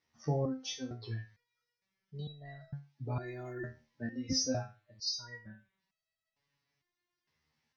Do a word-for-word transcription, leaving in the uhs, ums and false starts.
Four children: Nina, Bayard, Melissa, and Simon.